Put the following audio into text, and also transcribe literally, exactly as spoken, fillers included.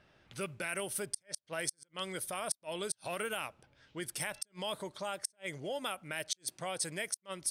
The battle for test places among the fast bowlers hotted up, with captain Michael Clarke saying warm-up matches prior to next month's